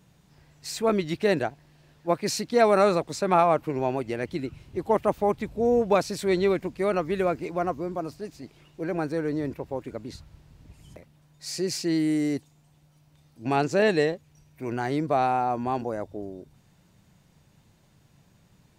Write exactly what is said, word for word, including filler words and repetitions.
Si wa Mijikenda wakisikia wanaweza kusema hawa watu ni wamoja, lakini iko tofauti kubwa. Sisi wenyewe tukiona vile wanavyoimba na sisi, ule Manzele wenyewe ni tofauti kabisa. Sisi Manzele tunaimba mambo ya ku